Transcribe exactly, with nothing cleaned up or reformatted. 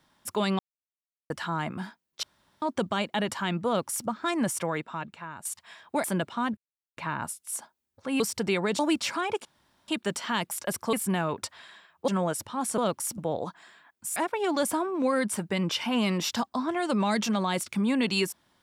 what's going on at the time. Check out the Bite at a Time Books Behind the Story podcast, where listen to podcasts. Please to the original. We try to keep the text as close note original as possible. So wherever you listen, some words have been changed to honor the marginalized communities